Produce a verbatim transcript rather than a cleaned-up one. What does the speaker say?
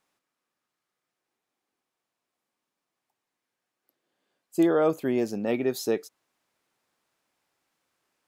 zero, three is a negative six.